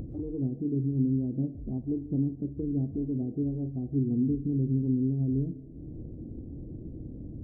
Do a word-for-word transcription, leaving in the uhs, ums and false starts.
आप लोगों को बैटरी देखने को मिल जाता है। तो आप लोग समझ सकते हैं कि आप लोगों को बैटरी वगैरह काफ़ी लंबी इसमें देखने को मिलने वाली है।